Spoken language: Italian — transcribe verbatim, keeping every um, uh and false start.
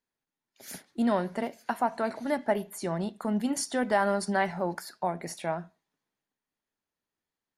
Inoltre, ha fatto alcune apparizioni con Vince Giordano's Nighthawks Orchestra.